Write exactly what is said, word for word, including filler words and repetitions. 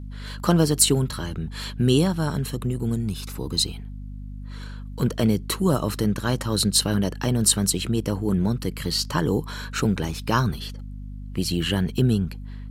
Konversation treiben, mehr war an Vergnügungen nicht vorgesehen. Und eine Tour auf den dreitausendzweihunderteinundzwanzig Meter hohen Monte Cristallo schon gleich gar nicht, wie sie Jeanne Immink,